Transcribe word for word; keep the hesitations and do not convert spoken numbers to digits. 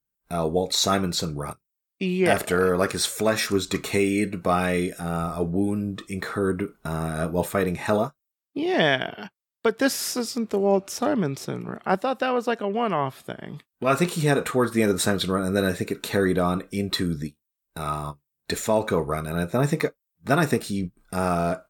uh, Walt Simonson run. Yeah. After, like, his flesh was decayed by uh, a wound incurred uh, while fighting Hela. Yeah. But this isn't the Walt Simonson run. I thought that was like a one-off thing. Well, I think he had it towards the end of the Simonson run, and then I think it carried on into the uh, DeFalco run. And then I think then I think he uh,